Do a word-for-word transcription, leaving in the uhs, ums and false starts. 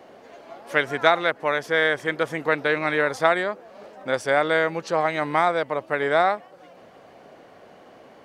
Felicitarles por ese ciento cincuenta y uno aniversario, desearles muchos años más de prosperidad